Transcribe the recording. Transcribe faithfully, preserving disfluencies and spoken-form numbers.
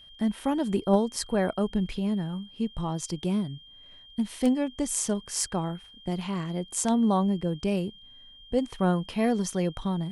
In front of the old square open piano, he paused again, and fingered the silk scarf that had, at some long ago date, been thrown carelessly upon it.